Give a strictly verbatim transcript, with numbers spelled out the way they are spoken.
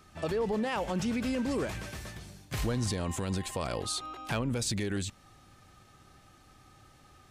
Available now on D V D and Blu-ray. Wednesday on Forensic Files, how investigators